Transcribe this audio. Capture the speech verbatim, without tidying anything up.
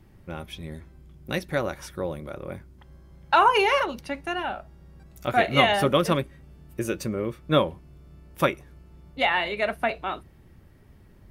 an option here. Nice parallax scrolling, by the way. Oh yeah, check that out. Okay, but, no, yeah, so don't tell me. Is it to move? No, fight. Yeah, you gotta fight monster.